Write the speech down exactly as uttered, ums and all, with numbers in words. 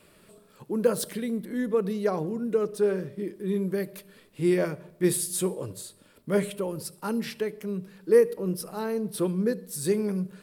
Und das klingt über die Jahrhunderte hinweg her bis zu uns. Möchte uns anstecken, lädt uns ein zum Mitsingen